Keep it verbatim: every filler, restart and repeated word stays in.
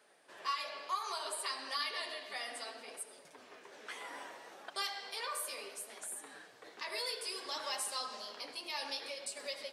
I almost have nine hundred friends on Facebook. But in all seriousness, I really do love West Albany and think I would make a terrific